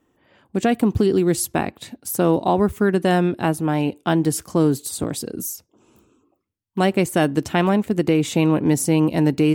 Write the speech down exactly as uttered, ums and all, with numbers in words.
which I completely respect, so I'll refer to them as my undisclosed sources. Like I said, the timeline for the day Shane went missing and the days